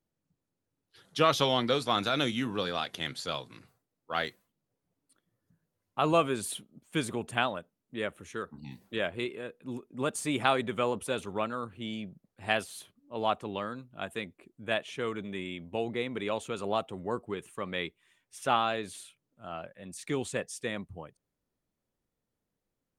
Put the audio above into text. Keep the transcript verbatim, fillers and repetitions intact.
Josh, along those lines, I know you really like Cam Seldon, right? I love his physical talent. Yeah, for sure. Mm-hmm. Yeah, he. Uh, l- let's see how he develops as a runner. He has a lot to learn. I think that showed in the bowl game, but he also has a lot to work with from a size uh, and skill set standpoint.